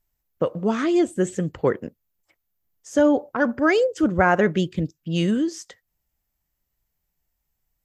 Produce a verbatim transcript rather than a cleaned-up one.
But why is this important? So our brains would rather be confused